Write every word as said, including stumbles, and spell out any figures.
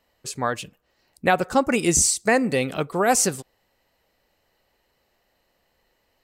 margin. Now, the company is spending aggressively